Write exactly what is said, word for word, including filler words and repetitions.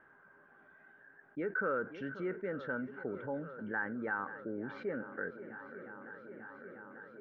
也可直接变成普通蓝牙无线耳。